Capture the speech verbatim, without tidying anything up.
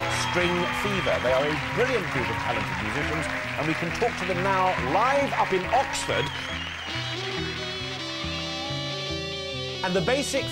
String Fever. They are a brilliant group of talented musicians, and we can talk to them now live up in Oxford. And the basic